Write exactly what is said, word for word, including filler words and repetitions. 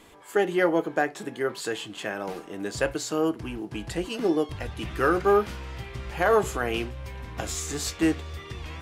Fred here, welcome back to the Gear Obsession channel. In this episode, we will be taking a look at the Gerber Paraframe Assisted